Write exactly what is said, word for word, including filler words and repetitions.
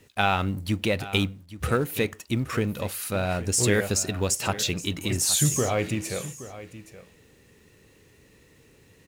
um, you get a perfect imprint of uh, the surface it was touching. It is super high detail.